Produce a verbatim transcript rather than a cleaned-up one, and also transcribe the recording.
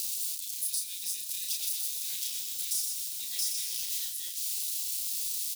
e professora visitante da Faculdade de Educação da Universidade de Harvard.